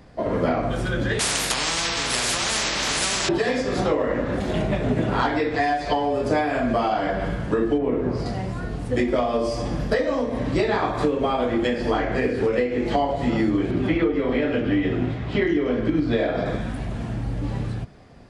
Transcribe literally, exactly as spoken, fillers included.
About. Is it a Jason? Jason story. I get asked all the time by reporters because they don't get out to a lot of events like this where they can talk to you and feel your energy and hear your enthusiasm.